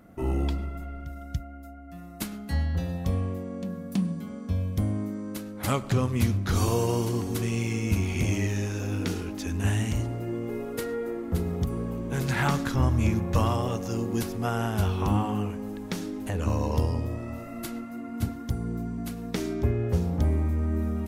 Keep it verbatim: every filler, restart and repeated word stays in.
How come you called me here tonight? And how come you bother with my heart at all?